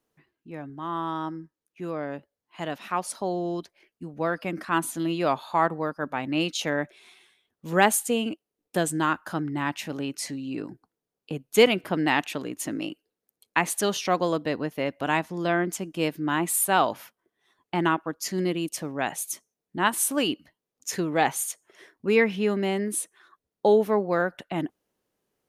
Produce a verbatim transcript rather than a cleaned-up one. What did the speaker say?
you're a mom, you're head of household, you work in constantly, you're a hard worker by nature. Resting does not come naturally to you. It didn't come naturally to me. I still struggle a bit with it, but I've learned to give myself an opportunity to rest, not sleep, to rest. We are humans, overworked and